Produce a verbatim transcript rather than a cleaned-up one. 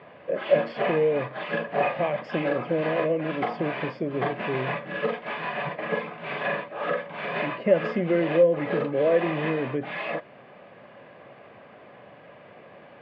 extra toxin are thrown out onto the surface of the hippo. You can't see very well because of the lighting here, but